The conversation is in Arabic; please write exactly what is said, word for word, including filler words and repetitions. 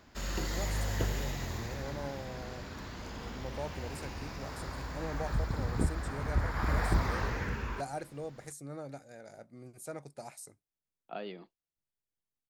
بس يعني يعني انا لما بقعد تمارسها كتير بتبقى احسن كتير. انا لما بقعد فتره ما برسمش واجي ارسم تاني، لا عارف اللي هو بحس ان انا لا من سنه كنت احسن. ايوه.